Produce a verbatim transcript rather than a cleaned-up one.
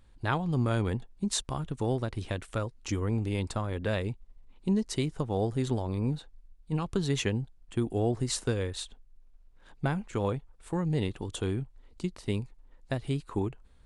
Now on the moment, in spite of all that he had felt during the entire day, in the teeth of all his longings, in opposition to all his thirst, Mountjoy, for a minute or two, did think that he could